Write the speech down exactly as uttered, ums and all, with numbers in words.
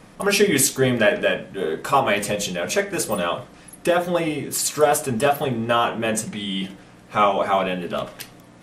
I'm going to show you a scream that, that uh, caught my attention. Now check this one out. Definitely stressed and definitely not meant to be how, how it ended up.